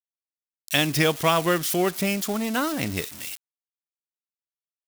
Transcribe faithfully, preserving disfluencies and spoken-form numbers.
until Proverbs fourteen twenty-nine hit me.